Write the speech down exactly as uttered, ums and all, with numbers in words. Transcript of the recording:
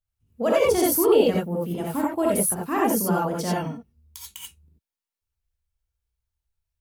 Waɗancan su ne dabbobi na farko da suka fara zuwa wajen.